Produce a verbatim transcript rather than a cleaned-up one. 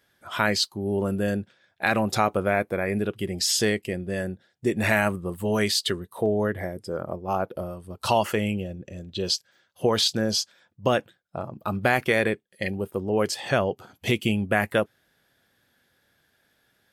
high school. And then add on top of that, that I ended up getting sick and then didn't have the voice to record, had uh, a lot of uh, coughing and, and just hoarseness. But um, I'm back at it, and with the Lord's help, picking back up.